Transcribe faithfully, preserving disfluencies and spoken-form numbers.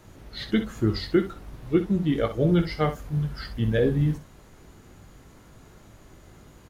Stück für Stück rücken die Errungenschaften Spinelli